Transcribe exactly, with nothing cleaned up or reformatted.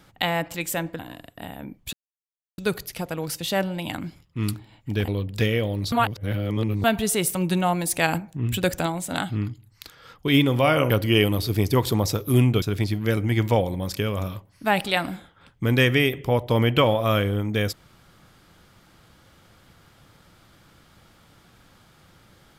Eh, till exempel eh, produktkatalogsförsäljningen. Mm. Det är D-on. Men precis, de dynamiska mm. produktannonserna. Mm. Och inom varje av kategorierna så finns det också en massa under, så det finns ju väldigt mycket val man ska göra här. Verkligen. Men det vi pratar om idag är ju det